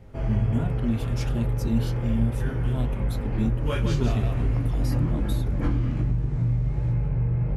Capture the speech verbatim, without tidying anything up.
Nördlich erstreckt sich ihr Verbreitungsgebiet über den Hohen Pass hinaus.